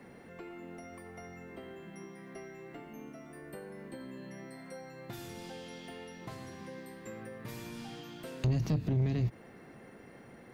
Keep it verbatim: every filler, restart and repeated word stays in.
En este primer